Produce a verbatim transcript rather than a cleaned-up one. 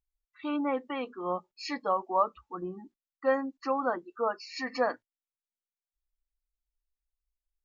黑内贝格是德国图林根州的一个市镇。